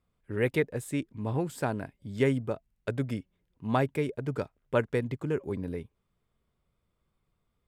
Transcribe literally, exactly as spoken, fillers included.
Racket ꯑꯁꯤ ꯃꯍꯧꯁꯥꯅ ꯌꯩꯕ ꯑꯗꯨꯒꯤ ꯃꯥꯏꯀꯩ ꯑꯗꯨꯒ ꯄꯔꯄꯦꯟꯗꯤꯀꯨꯂꯔ ꯑꯣꯏꯅ ꯂꯩ꯫